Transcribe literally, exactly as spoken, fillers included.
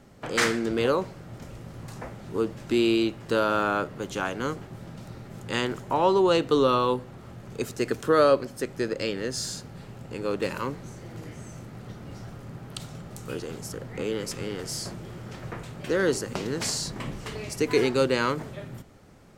In the middle would be the vagina, and all the way below, if you take a probe and stick to the anus and go down, where's anus there? Anus, anus. There is the anus. Stick it and go down.